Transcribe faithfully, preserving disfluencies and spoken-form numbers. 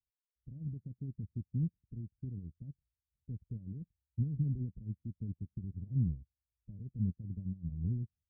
Правда, какой-то пикник спроектировал так, что в туалет можно было пройти только через ванную, поэтому, когда мама мылась,